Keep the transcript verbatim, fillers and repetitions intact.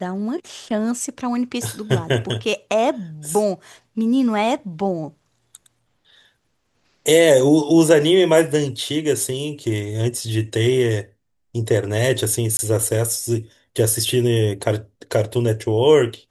Dá uma chance pra One Piece dublado, porque é bom. Menino, é bom. É, o- os animes mais da antiga, assim, que antes de ter é, internet, assim, esses acessos de assistir no Car- Cartoon Network.